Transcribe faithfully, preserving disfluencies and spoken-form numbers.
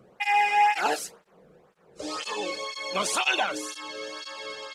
Was? Was soll das?